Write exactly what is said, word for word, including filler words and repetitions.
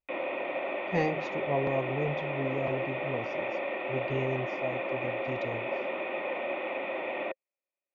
Thanks to our augmented reality glasses, we gain insight to the details.